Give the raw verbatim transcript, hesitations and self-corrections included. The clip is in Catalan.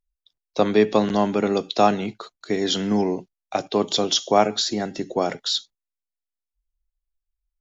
També pel nombre leptònic, que és nul a tots els quarks i antiquarks.